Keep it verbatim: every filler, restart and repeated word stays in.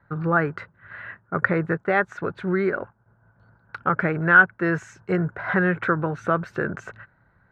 of light. Okay, that that's what's real. Okay, not this impenetrable substance